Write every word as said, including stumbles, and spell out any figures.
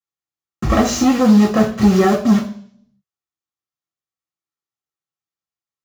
Спасибо, мне так приятно.